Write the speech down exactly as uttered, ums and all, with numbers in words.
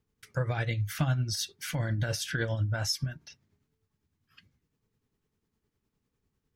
providing funds for industrial investment.